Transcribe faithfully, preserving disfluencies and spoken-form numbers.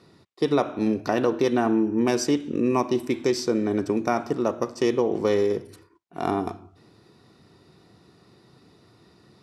Thiết lập cái đầu tiên là message notification, này là chúng ta thiết lập các chế độ về uh,